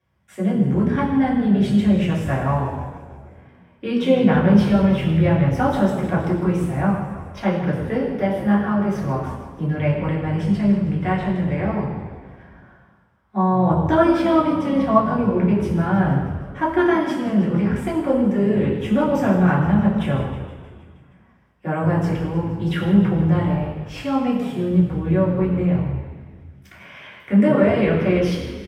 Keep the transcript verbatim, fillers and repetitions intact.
는 문한나님이 신청해 주셨어요. 일주일 남은 시험을 준비하면서 저스트팝 듣고 있어요. 찰리퍼스 That's Not How This Works. 이 노래 오랜만에 신청해 봅니다 하셨는데요. 어, 어떤 시험인지는 정확하게 모르겠지만 학교 다니시는 우리 학생분들 중간고사 얼마 안 남았죠. 여러 가지로 이 좋은 봄날에 시험의 기운이 몰려오고 있네요. 근데 왜 이렇게 시,